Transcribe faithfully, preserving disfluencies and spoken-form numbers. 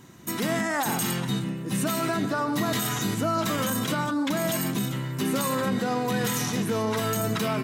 Yeah, it's over and done with, it's over and done with, it's over and done with, she's over and done.